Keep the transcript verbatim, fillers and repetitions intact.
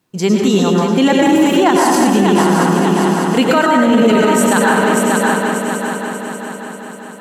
Gentino, nella periferia a sud di Milano. Ricordi un'intervista